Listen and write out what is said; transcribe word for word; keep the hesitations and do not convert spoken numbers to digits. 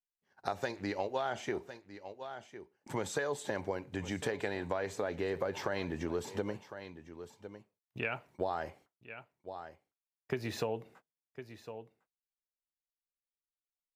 I think the, we'll ask you, I think the, we'll ask you. From a sales standpoint, did you take any advice that I gave? I trained, did you listen to me? Trained, did you listen to me? Yeah. Why? Yeah. Why? Because you sold. Because you sold.